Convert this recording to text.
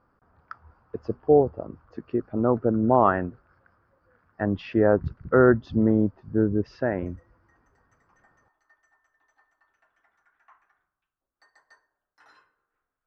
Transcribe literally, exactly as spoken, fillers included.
It's important to keep an open mind, and she has urged me to do the same.